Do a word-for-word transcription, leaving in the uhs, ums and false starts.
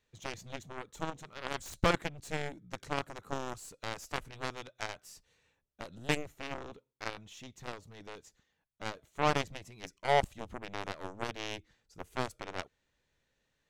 is Jason Loosemore at Taunton, and I've spoken to the clerk of the course, uh, Stephanie Weatherd at, at Lingfield, and she tells me that uh, Friday's meeting is off. You'll probably know that already. So the first bit of that